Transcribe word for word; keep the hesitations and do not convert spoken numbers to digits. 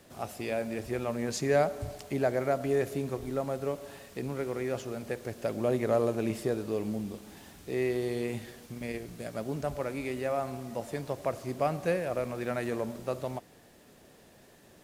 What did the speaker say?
hacia en dirección a la universidad, y la carrera a pie de cinco kilómetros en un recorrido absolutamente espectacular y que hará las delicias de todo el mundo. Eh, me, me apuntan por aquí que llevan doscientos participantes, ahora nos dirán ellos los datos más.